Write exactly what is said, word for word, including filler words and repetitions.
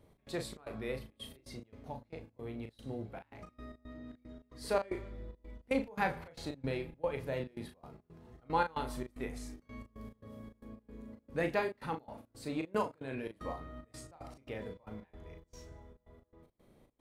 just like this, which fits in your pocket or in your small bag. So people have questioned me, what if they lose one? And my answer is this: they don't come off, so you're not going to lose one. They're stuck together by magnets.